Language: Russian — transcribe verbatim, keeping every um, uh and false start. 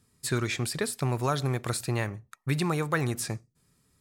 дезинфицирующим средством и влажными простынями. Видимо, я в больнице.